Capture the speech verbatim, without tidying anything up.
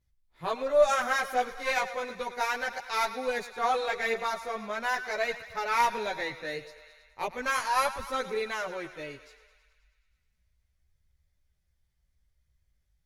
हमरो अहाँ सबके अपन दोकानक आगू स्टॉल लगयबासँ मना करैत खराब लगैत अछि। अपना आपसँ घृणा होइत अछि।